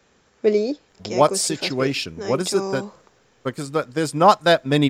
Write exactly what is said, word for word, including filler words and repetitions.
Really? Okay, what situation? What is it that... Because there's not that many